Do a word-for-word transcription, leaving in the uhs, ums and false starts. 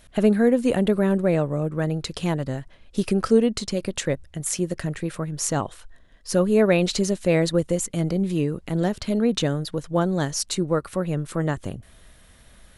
Having heard of the Underground Railroad running to Canada, he concluded to take a trip and see the country for himself. So he arranged his affairs with this end in view and left Henry Jones with one less to work for him for nothing.